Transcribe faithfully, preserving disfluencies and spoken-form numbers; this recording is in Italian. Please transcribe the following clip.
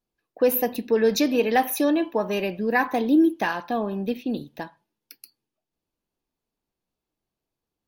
Questa tipologia di relazione può avere durata limitata o indefinita.